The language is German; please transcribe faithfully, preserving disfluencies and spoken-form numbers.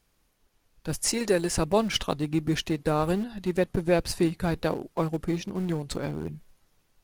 Das Ziel der Lissabon-Strategie besteht darin, die Wettbewerbsfähigkeit der Europäischen Union zu erhöhen.